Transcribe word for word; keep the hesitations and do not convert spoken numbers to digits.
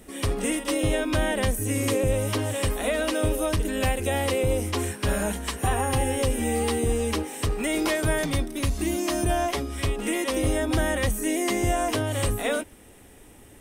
Didi amaranci, eu não vou te largar. Ah, ai, ninguém vai me impedir. Didi amaranci, eu